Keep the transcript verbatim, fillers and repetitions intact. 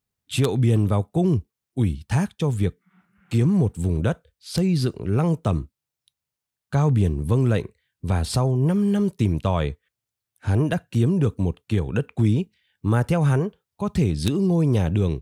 triệu biền vào cung, ủy thác cho việc kiếm một vùng đất xây dựng lăng tẩm. Cao Biền vâng lệnh, và sau năm năm tìm tòi, hắn đã kiếm được một kiểu đất quý mà theo hắn có thể giữ ngôi nhà Đường